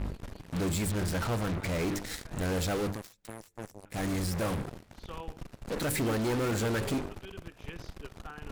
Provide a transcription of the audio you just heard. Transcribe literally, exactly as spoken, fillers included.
Do dziwnych zachowań Kate należało też znikanie z domu. Potrafiła niemalże na kilka